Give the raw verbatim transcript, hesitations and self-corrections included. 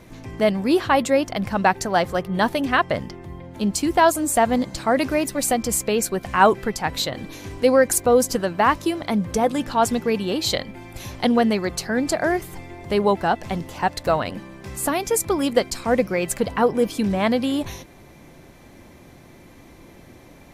then rehydrate and come back to life like nothing happened. In two thousand seven, tardigrades were sent to space without protection. They were exposed to the vacuum and deadly cosmic radiation. And when they returned to Earth, they woke up and kept going. Scientists believe that tardigrades could outlive humanity